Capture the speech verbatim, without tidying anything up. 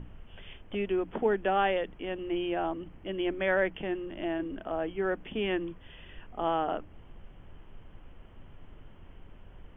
due to a poor diet in the um, in the American and uh, European uh,